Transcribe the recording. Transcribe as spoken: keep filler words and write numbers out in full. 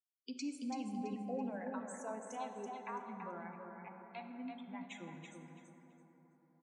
It is named in honor of Sir David Attenborough, an eminent naturalist.